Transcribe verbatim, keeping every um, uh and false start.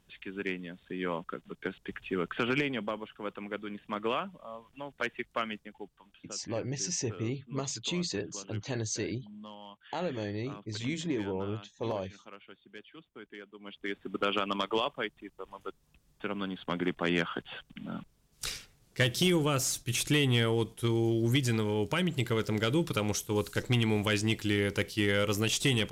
с точки зрения, с ее как бы перспективы. К сожалению, бабушка в этом году не смогла, ну, пойти к памятнику. It's like Mississippi, Massachusetts and Tennessee. Alimony is usually awarded for life. Хорошо себя чувствует, и я думаю, что если бы даже она могла пойти, то мы бы все равно не смогли поехать. Да. Какие у вас впечатления от увиденного памятника в этом году? Потому что вот как минимум возникли такие разночтения по